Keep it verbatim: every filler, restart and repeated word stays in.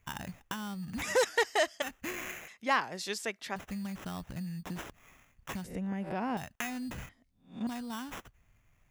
um, yeah, it's just like trusting myself and just trusting my gut. And my last